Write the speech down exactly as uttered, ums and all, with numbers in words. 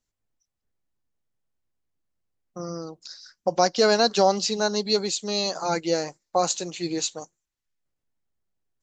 हम्म। और बाकी अब है ना, जॉन सीना ने भी अब इसमें आ गया है फास्ट एंड फ्यूरियस में।